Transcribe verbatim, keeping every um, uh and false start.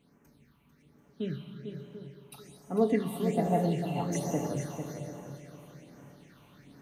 I'm looking to see if I have anything else.